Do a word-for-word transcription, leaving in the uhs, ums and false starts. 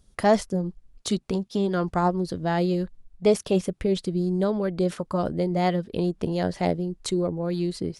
Accustomed to thinking on problems of value, this case appears to be no more difficult than that of anything else having two or more uses.